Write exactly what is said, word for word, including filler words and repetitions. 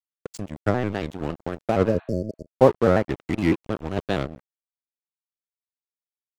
ninety-one point five F M, Fort Bragg at eighty-eight point one F M.